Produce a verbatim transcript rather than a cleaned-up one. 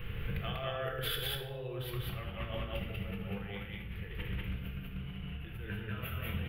Our souls are not memory. Is there nothing